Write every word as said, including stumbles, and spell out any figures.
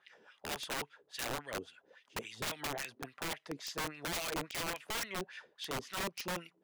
Also, Santa Rosa. Jay Zellmer has been practicing law in California since nineteen